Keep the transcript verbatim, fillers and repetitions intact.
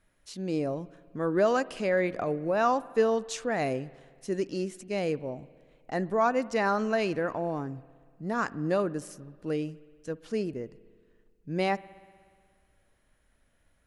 meal, Marilla carried a well-filled tray to the east gable and brought it down later on, not noticeably depleted. Mac